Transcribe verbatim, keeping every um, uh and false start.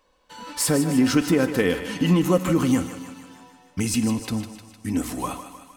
Saül est jeté à terre, il n'y voit plus rien. Mais il entend une voix.